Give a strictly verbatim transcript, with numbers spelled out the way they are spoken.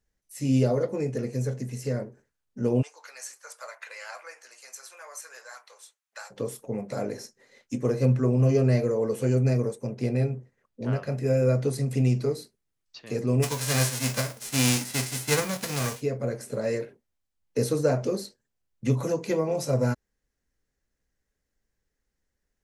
Sí, ahora con inteligencia artificial, lo único que necesitas para crear la inteligencia es una base de datos, datos como tales. Y por ejemplo, un hoyo negro o los hoyos negros contienen una Claro, cantidad de datos infinitos, que sí, es lo único que se necesita. Si, si existiera una tecnología para extraer esos datos, yo creo que vamos a dar